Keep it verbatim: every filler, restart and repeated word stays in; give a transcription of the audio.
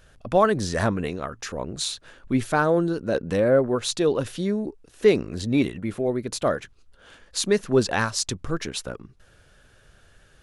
Upon examining our trunks, we found that there were still a few things needed before we could start. Smith was asked to purchase them.